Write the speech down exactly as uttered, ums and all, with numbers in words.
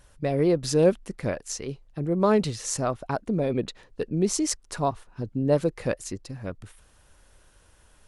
Mary observed the curtsy and reminded herself at the moment that Missus Toff had never curtsied to her before.